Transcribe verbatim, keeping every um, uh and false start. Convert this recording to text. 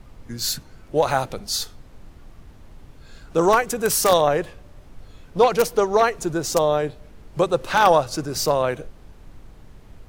is what happens. The right to decide, not just the right to decide, but the power to decide.